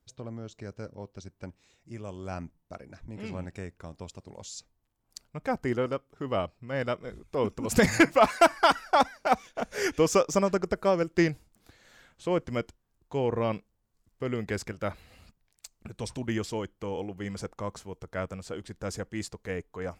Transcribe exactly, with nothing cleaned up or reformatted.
Tuolla myöskin, ja te olette sitten illan lämpärinä. Minkälainen mm. keikka on tuosta tulossa? No kätilöillä hyvä. Meillä toivottavasti hyvä. Tuossa sanotaanko, että kaiveltiin soittimet kouraan pölyn keskeltä. Nyt on studiosoittoa ollut viimeiset kaksi vuotta käytännössä yksittäisiä pistokeikkoja.